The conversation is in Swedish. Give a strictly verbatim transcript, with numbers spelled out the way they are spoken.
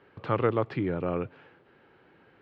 att han relaterar